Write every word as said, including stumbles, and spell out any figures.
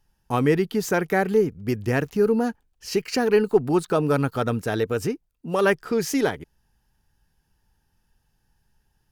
अमेरिकी सरकारले विद्यार्थीहरूमा शिक्षा ऋणको बोझ कम गर्न कदम चालेपछि मलाई खुसी लाग्यो।